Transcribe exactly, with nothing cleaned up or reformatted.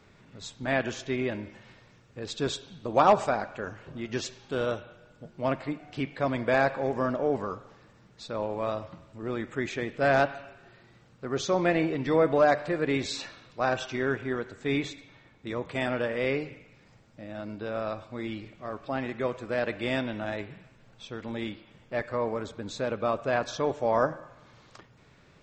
this majesty, and it's just the wow factor. You just uh, want to keep, keep coming back over and over. So uh, we really appreciate that. There were so many enjoyable activities last year here at the feast, the O Canada A, and uh, we are planning to go to that again, and I certainly echo what has been said about that so far.